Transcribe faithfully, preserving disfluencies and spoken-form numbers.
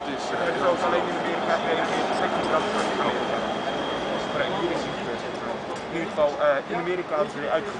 Het is ook alleen in de weer krijg je een sector van de nu in ieder geval uh, in Amerika hebben ze weer uitgevoerd.